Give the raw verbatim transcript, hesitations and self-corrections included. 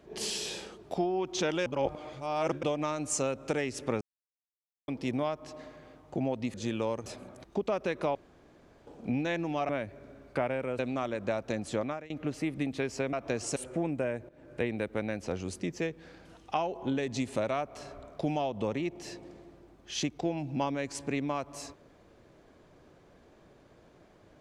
Cu celebra ordonanță treisprezece, continuat cu modificărilor, cu toate că nenumărate care semnale de atenționare, inclusiv din ce semnate se spunde de independența justiției, au legiferat cum au dorit și cum m-am exprimat